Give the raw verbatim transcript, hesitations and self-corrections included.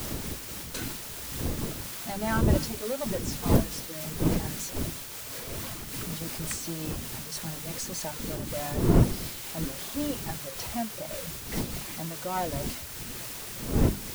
And now I'm going to take a little bit smaller spoon because, as you can see, I just want to mix this up a little bit. And the heat of the tempeh and the garlic